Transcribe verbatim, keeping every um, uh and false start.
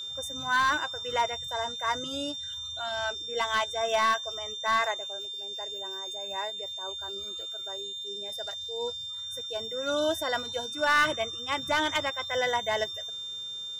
Ke semua, apabila ada kesalahan kami, uh, bilang aja ya, komentar, ada kolom komentar, bilang aja ya, biar tahu kami untuk perbaikinya, sobatku. Sekian dulu, salam juah-juah, dan ingat jangan ada kata lelah dalam